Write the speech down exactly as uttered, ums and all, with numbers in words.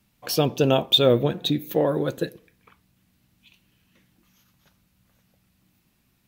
something up, so I went too far with it.